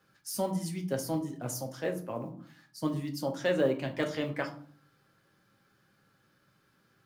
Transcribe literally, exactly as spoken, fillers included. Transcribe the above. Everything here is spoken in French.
cent dix-huit à cent dix à cent treize pardon, cent dix-huit cent treize avec un quatrième quart.